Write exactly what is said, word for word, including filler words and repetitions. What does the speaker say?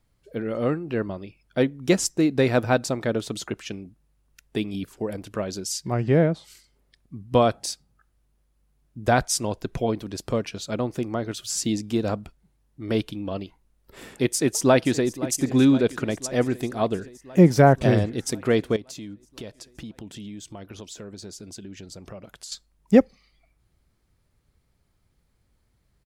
earn their money. I guess they, they have had some kind of subscription thingy for enterprises. My guess. But that's not the point of this purchase. I don't think Microsoft sees GitHub making money. It's it's like you say, it's, it's, it's the glue that connects everything other. Exactly. And it's a great way to get people to use Microsoft services and solutions and products. Yep.